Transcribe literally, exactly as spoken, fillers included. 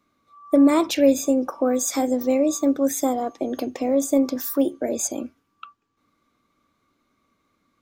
The match racing course has a very simple setup in comparison to fleet racing.